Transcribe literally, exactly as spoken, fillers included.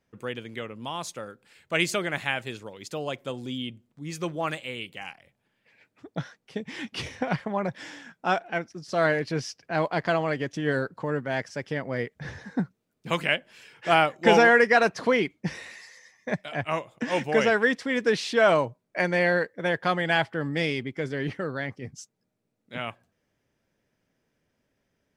Breida than go to Mostert, but he's still going to have his role. He's still like the lead. He's the one A guy. Can, can, I want to, uh, I'm sorry. I just, I, I kind of want to get to your quarterbacks. I can't wait. Okay. Uh, Cause well, I already got a tweet. uh, oh, oh boy. Cause I retweeted the show and they're, they're coming after me because they're your rankings. Yeah.